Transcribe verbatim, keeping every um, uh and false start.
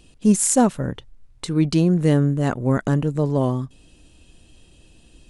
He suffered to redeem them that were under the law,